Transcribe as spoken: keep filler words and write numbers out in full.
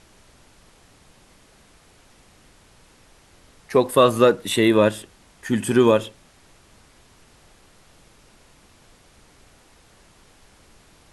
Çok fazla şey var. Kültürü var.